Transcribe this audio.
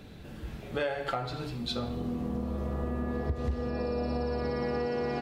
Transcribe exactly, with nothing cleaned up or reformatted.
Hvad er grænseværdien så?